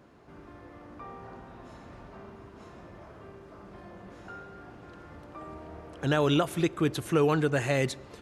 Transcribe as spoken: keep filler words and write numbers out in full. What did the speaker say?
And now enough liquid to flow under the head